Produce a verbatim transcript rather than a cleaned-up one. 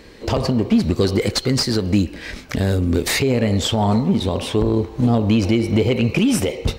Thousand rupees, because the expenses of the um, fare and so on is also now these days they have increased that.